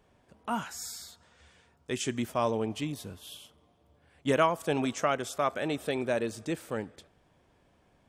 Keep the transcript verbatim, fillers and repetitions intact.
Us. They should be following Jesus. Yet often we try to stop anything that is different